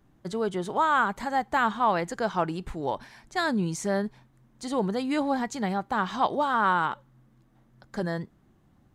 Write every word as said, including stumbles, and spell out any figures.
就会觉得说，哇，她在大号哎，这个好离谱哦。这样的女生，就是我们在约会，她竟然要大号，哇，可能